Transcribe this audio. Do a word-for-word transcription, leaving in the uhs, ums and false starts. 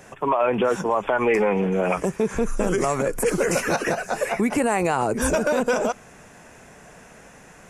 For my own joke for my family, then uh... I love it. We can hang out.